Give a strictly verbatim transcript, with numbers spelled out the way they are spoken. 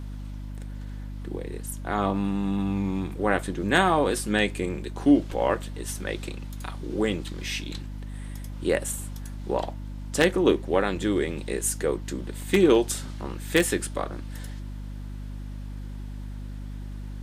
the way it is. Um, what I have to do now is making the cool part is making a wind machine. Yes, well, take a look. What I'm doing is go to the field on physics button.